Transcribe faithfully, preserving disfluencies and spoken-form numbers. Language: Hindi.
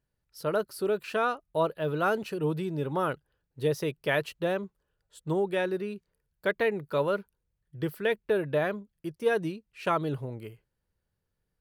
सड़क सुरक्षा और अवलांच रोधी निर्माण जैसे catch dam, snow gallery, cut and cover, deflector dam इत्यादि शामिल होंगे।